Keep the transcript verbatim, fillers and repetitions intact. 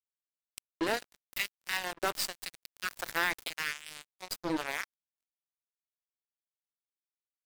leuk. En uh, dat is natuurlijk een prachtig haakje naar ons onderwerp.